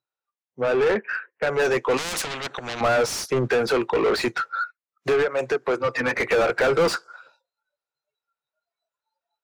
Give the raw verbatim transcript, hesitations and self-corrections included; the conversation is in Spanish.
¿vale? Cambia de color, se vuelve como más intenso el colorcito. Y obviamente pues no tiene que quedar caldoso.